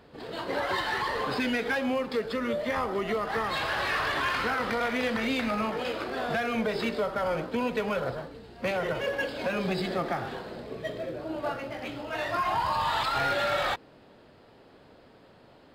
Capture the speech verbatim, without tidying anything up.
Si me cae muerto el cholo, ¿y qué hago yo acá? Claro que ahora viene Merino, ¿no? Dale un besito acá, mami. Tú no te muevas, ¿ah? Ven acá. Dale un besito acá. ¿Cómo va a besar?